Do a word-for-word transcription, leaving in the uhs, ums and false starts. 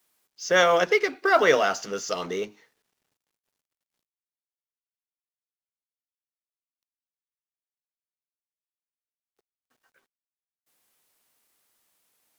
So I think I'm probably a Last of Us zombie.